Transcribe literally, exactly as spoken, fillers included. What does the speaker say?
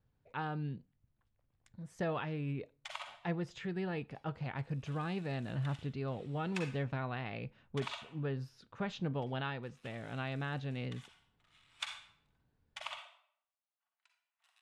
Um, so I, I was truly like, okay, I could drive in and have to deal, one, with their valet, which was questionable when I was there, and I imagine is